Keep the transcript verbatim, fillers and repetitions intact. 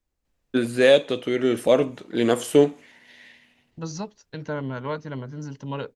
بالذات تطوير الفرد لنفسه. بالظبط، انت لما دلوقتي لما تنزل تمارس